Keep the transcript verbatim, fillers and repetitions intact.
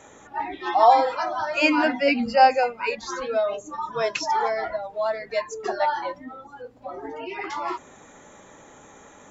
all in the big jug of H two O, which where the water gets collected.